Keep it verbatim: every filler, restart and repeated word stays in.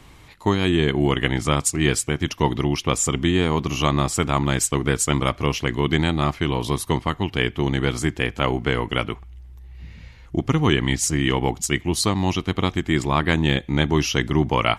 koja je u organizaciji Estetičkog društva Srbije održana sedamnaestog decembra prošle godine na Filozofskom fakultetu Univerziteta u Beogradu. U prvoj emisiji ovog ciklusa možete pratiti izlaganje Nebojše Grubora,